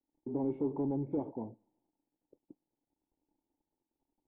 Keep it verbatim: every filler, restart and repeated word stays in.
dans les choses qu'on aime faire, quoi.